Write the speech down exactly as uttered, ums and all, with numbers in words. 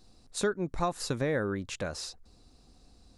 Certain puffs of air reached us.